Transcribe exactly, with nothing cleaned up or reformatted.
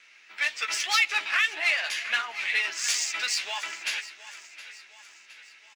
Bits of sleight of hand here. Now piss the swamp.